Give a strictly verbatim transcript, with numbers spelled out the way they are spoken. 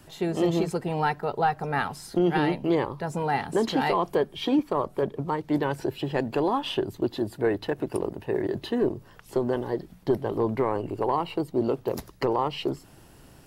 shoes mm-hmm. and she's looking like a, like a mouse, mm-hmm. right? Yeah. Doesn't last, Then she right? thought that she thought that it might be nice if she had galoshes, which is very typical of the period too. So then I did that little drawing of galoshes. We looked at galoshes.